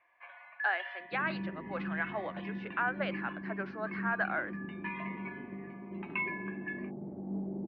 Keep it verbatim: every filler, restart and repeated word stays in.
呃，很压抑整个过程，然后我们就去安慰他们，他就说他的儿子。